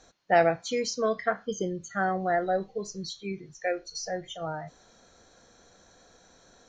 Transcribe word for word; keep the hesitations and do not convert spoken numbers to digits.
There are two small cafes in town where locals and students go to socialise.